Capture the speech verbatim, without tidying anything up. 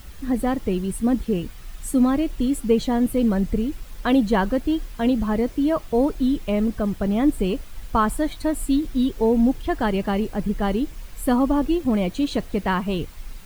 हजार तेवीस मध्ये सुमारे तीस देशांचे मंत्री आणि जागतिक आणि भारतीय ओ ई एम कंपन्यांचे पासष्ट सी ई ओ मुख्य कार्यकारी अधिकारी सहभागी होण्याची शक्यता आहे.